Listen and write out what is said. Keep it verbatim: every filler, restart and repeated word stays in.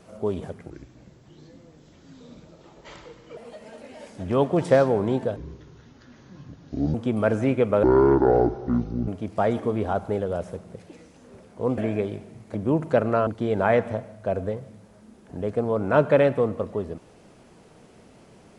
कोई हक नहीं। जो कुछ है वो उन्हीं का, उनकी मर्जी के बगैर उनकी पाई को भी हाथ नहीं लगा सकते। उन ली गई ट्रिब्यूट करना उनकी इनायत है, कर दें, लेकिन वो ना करें तो उन पर कोई जिम्मेदारी